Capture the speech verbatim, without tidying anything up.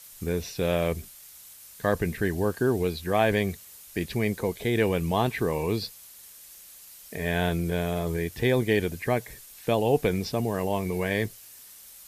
This uh, carpentry worker was driving between Cokato and Montrose, and uh, the tailgate of the truck fell open somewhere along the way,